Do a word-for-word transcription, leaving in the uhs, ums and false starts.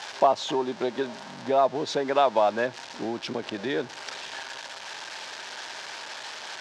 passou ali para que ele gravou sem gravar, né? O último aqui dele.